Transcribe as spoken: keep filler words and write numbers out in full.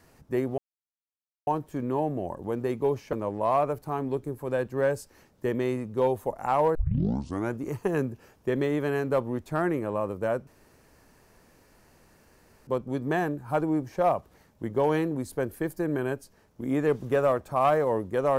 They want want to know more. When they go spend a lot of time looking for that dress, they may go for hours, and at the end, they may even end up returning a lot of that. But with men, how do we shop? We go in, we spend fifteen minutes, we either get our tie or get our